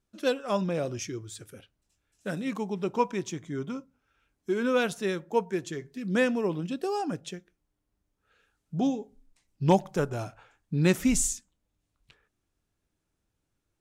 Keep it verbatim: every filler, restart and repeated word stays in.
almaya alışıyor bu sefer. Yani ilkokulda kopya çekiyordu. Üniversiteye kopya çekti. Memur olunca devam edecek. Bu noktada nefis